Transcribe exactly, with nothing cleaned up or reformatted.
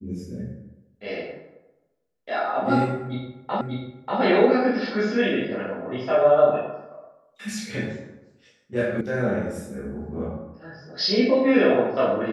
ですね。ええ。いや、あんま、え、い、い、あんま洋楽って複数人で聴かないと盛り下がらないですか？確かに。いや、歌えないですね、僕は。そうです。なんかシーポピューでも本当多分無理